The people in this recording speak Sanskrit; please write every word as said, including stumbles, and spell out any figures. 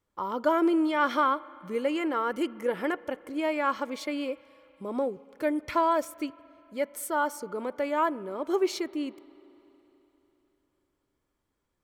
आगामिन्याः विलयनाधिग्रहणप्रक्रियायाः विषये मम उत्कण्ठा अस्ति यत् सा सुगमतया न भविष्यति इति।